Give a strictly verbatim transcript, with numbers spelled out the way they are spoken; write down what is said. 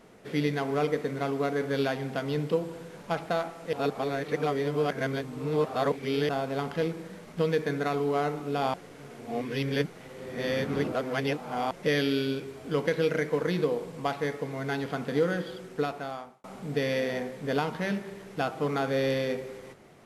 El desfile inaugural que tendrá lugar desde el Ayuntamiento hasta el del Ángel, donde tendrá lugar la el, lo que es el recorrido va a ser como en años anteriores, Plaza de, del Ángel, la zona de